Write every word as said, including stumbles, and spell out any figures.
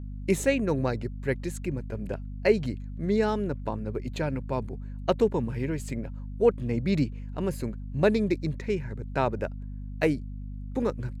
ꯏꯁꯩ-ꯅꯣꯡꯃꯥꯏꯒꯤ ꯄ꯭ꯔꯦꯛꯇꯤꯁꯀꯤ ꯃꯇꯝꯗ ꯑꯩꯒꯤ ꯃꯤꯌꯥꯝꯅ ꯄꯥꯝꯅꯕ ꯏꯆꯥꯅꯨꯄꯥꯕꯨ ꯑꯇꯣꯞꯄ ꯃꯍꯩꯔꯣꯏꯁꯤꯡꯅ ꯑꯣꯠ-ꯅꯩꯕꯤꯔꯤ ꯑꯃꯁꯨꯡ ꯃꯅꯤꯡꯗ ꯏꯟꯊꯩ ꯍꯥꯏꯕ ꯇꯥꯕꯗ ꯑꯩ ꯄꯨꯡꯉꯛ-ꯉꯛꯈꯤ꯫